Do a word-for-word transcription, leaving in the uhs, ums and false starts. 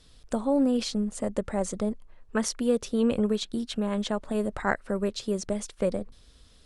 "The whole nation," said the president, "must be a team in which each man shall play the part for which he is best fitted."